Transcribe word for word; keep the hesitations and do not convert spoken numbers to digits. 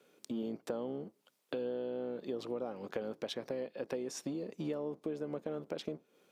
E então uh, eles guardaram a cana de pesca até, até esse dia, e ela depois deu uma cana de pesca